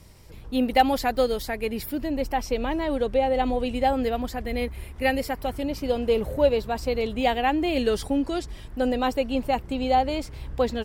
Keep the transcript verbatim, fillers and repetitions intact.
Y invitamos a todos a que disfruten de esta Semana Europea de la Movilidad, donde vamos a tener grandes actuaciones y donde el jueves va a ser el día grande en Los Juncos, donde más de quince actividades pues nos